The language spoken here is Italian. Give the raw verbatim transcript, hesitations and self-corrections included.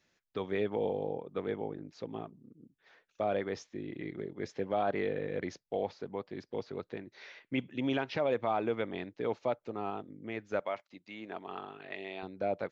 dovevo, dovevo insomma fare questi, queste varie risposte, botte di risposte col tennis. Mi, mi lanciava le palle, ovviamente. Ho fatto una mezza partitina, ma è andata